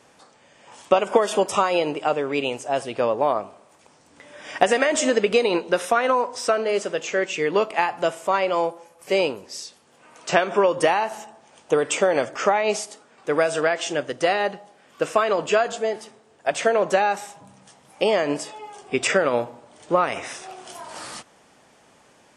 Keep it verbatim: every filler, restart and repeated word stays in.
But of course, we'll tie in the other readings as we go along. As I mentioned at the beginning, the final Sundays of the church year look at the final things. Temporal death, the return of Christ, the resurrection of the dead, the final judgment, eternal death, and eternal life.